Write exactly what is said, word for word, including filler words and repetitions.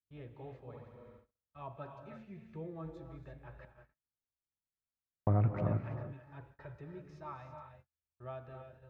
yeah, go for it. Uh, but if you don't want to be that academic, academic side, rather